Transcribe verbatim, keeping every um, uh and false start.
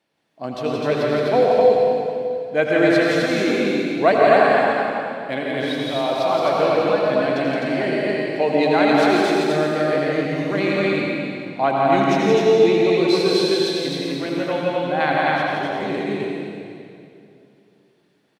Until the president is told that there is a treaty right now, and it was uh, signed by Bill Clinton in nineteen ninety-eight, called the United States of America and Ukraine on mutual legal assistance in criminal matters.